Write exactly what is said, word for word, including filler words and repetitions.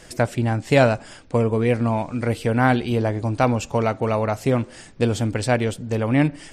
Está financiada por el Gobierno regional y en la que contamos con la colaboración de los empresarios de la Unión.